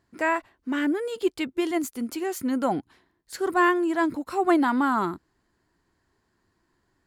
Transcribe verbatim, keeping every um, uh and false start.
गा मानो negative balance दिन्थिगासिनो दं? सोरबा आंनि रांखौ खावबाय नामा?